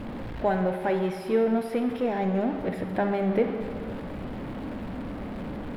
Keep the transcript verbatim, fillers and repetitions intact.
cuando falleció, no sé en qué año exactamente,